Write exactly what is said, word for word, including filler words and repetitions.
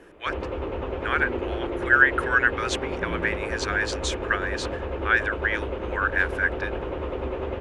What? Not at all, queried Coroner Busby, elevating his eyes in surprise, either real or affected.